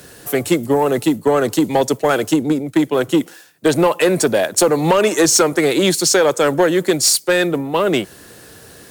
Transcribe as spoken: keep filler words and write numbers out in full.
and keep growing and keep growing and keep multiplying and keep meeting people and keep, there's no end to that. So the money is something, and he used to say all the time, bro, you can spend money.